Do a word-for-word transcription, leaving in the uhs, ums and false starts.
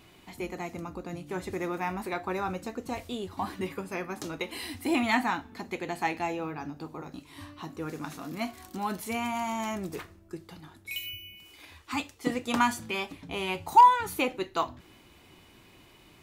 させていただいて誠に恐縮でございますが、これはめちゃくちゃいい本でございますので、ぜひ皆さん買ってください。概要欄のところに貼っておりますのでね、もう全部グッドノーツ。はい、続きまして、えー、コンセプト。